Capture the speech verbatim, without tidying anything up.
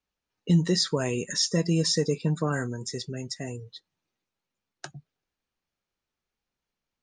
In this way a steady acidic environment is maintained.